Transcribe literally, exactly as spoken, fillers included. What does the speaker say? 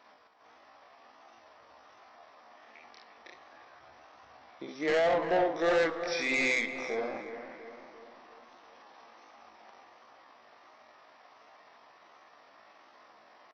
Я богатейка.